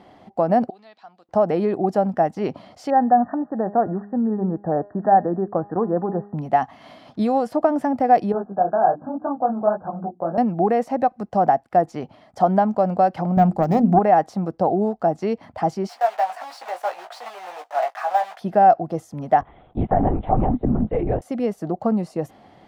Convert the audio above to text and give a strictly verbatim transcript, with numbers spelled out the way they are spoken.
수도권은 오늘 밤부터 내일 오전까지 시간당 삼십에서 육십 밀리미터의 비가 내릴 것으로 예보됐습니다. 이후 소강 상태가 이어지다가 충청권과 경북권은 모레 새벽부터 낮까지, 전남권과 경남권은 모레 아침부터 오후까지 다시 시간당 삼십에서 육십 밀리미터의 강한 비가 오겠습니다. 이상은 경향신문제이어 씨비에스 노컷뉴스였습니다.